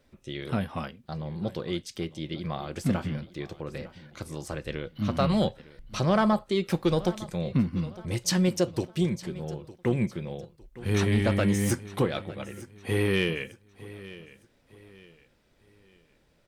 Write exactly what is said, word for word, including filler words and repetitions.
っていう、はいはい、あの元 エイチケーティー で今ルセラフィムっていうところで活動されてる方のパノラマっていう曲の時のめちゃめちゃドピンクのロングの髪型にすっごい憧れる。へー。